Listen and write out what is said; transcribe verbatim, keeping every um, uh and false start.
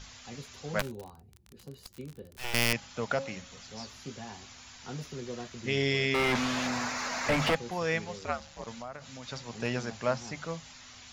I just told Beh. you why. You're so stupid. Eh, tocca a ti entonces. Well, it's too bad. I'm just gonna go back to eh, ¿En qué podemos transformar muchas botellas de plástico?